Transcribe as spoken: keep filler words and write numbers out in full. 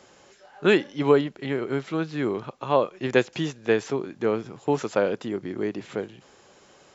no it will it will influence you how if there's peace there's so the whole society will be way different